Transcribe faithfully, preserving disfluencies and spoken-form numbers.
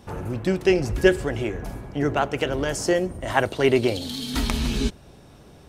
We do things different here, and you're about to get a lesson in how to play the game.